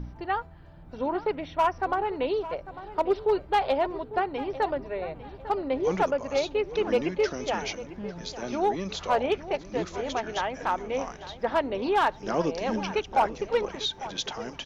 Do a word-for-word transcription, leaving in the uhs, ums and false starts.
इतना जोरों से विश्वास हमारा नहीं है, हम उसको इतना अहम मुद्दा नहीं समझ रहे हैं, हम नहीं समझ रहे हैं कि इसके नेगेटिव क्या है। जो हर एक सेक्टर में महिलाएं सामने जहां नहीं आती हैं उसके कॉन्सिक्वेंसेस